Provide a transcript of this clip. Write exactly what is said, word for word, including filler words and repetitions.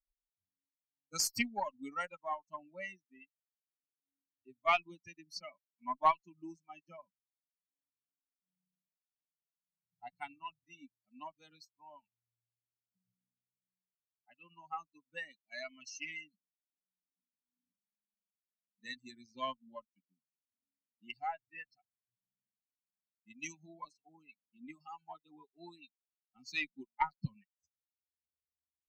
The steward we read about on Wednesday evaluated himself. I'm about to lose my job. I cannot dig. I'm not very strong. I don't know how to beg. I am ashamed. Then he resolved what to do. He had data. He knew who was owing. He knew how much they were owing. And so he could act on it.